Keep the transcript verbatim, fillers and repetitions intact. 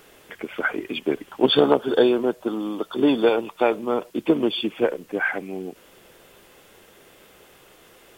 الصحي إجباري. وإن شاء الله في الأيامات القليلة القادمة يتم الشفاء نتاعهم